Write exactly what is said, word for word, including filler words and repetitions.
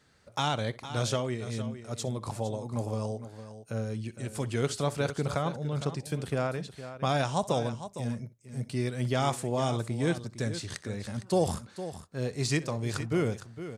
A R E C, daar zou je in uitzonderlijke gevallen ook nog wel uh, je, voor het jeugdstrafrecht kunnen gaan, ondanks dat hij twintig jaar is. Maar hij had al een, een, een keer een jaar voorwaardelijke jeugddetentie gekregen. En toch uh, is dit dan weer gebeurd.